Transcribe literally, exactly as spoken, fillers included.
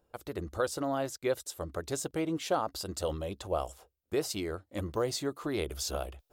Crafted in personalized gifts from participating shops until May twelfth. This year, embrace your creative side.